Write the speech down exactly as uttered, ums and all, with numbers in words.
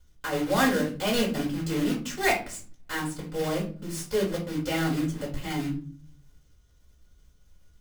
"I wonder if any of them can do any tricks?" asked a boy who stood looking down into the pen.